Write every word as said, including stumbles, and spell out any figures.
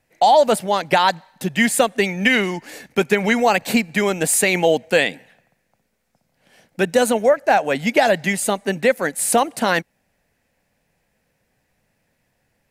All of us want God to do something new, but then we want to keep doing the same old thing. But it doesn't work that way. You got to do something different. Sometimes